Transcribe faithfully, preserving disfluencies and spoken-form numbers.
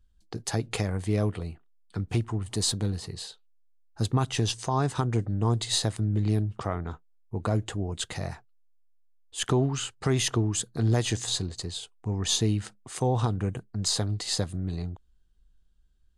that take care of the elderly and people with disabilities. As much as five hundred ninety-seven million kroner will go towards care. Schools, preschools and leisure facilities will receive four hundred seventy-seven million.